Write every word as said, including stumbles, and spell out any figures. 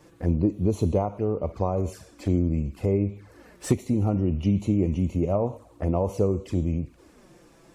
And th this adapter applies to the K sixteen hundred G T and G T L, and also to the